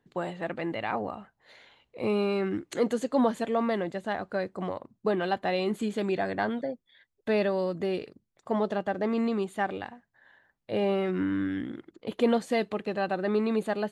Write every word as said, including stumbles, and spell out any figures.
puede ser vender agua. Em, entonces, como hacerlo menos, ya sabes, ok, como, bueno, la tarea en sí se mira grande, pero de como tratar de minimizarla. Em, es que no sé, porque tratar de minimizarla